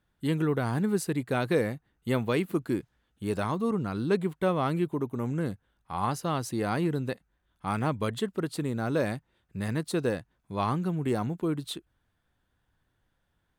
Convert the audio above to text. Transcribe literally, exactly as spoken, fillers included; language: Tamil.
எங்களோட அனிவர்சரிக்காக என் வைஃப்க்கு ஏதாவது ஒரு நல்ல கிஃப்ட்டா வாங்கி கொடுக்கணும்னு ஆசை ஆசையா இருந்தேன், ஆனா பட்ஜெட் பிரச்சனைனால நனைச்சத வாங்க முடியாம போயிடுச்சு.